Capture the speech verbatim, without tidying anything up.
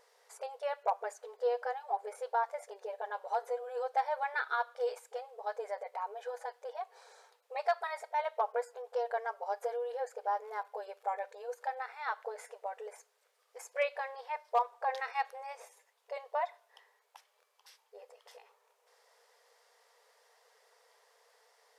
Skin care, proper skin care करें। Obviously बात है स्किन केयर करना बहुत ज़रूरी होता है, वरना आपकी स्किन बहुत ही ज़्यादा डैमेज हो सकती है। मेकअप करने से पहले प्रॉपर स्किन केयर करना बहुत ज़रूरी है। उसके बाद में आपको ये प्रोडक्ट यूज़ करना है। आपको इसकी बॉटल स्प्रे करनी है, पंप करना है अपने स्किन पर। ये देखिए,